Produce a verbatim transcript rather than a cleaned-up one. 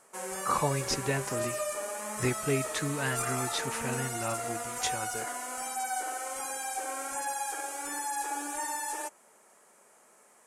Coincidentally, they played two androids who fell in love with each other.